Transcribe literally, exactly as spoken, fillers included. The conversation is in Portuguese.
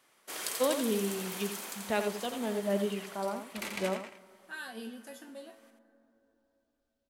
De, de tá gostando, na verdade, de ficar lá? É legal. Ah, ele tá achando bem legal.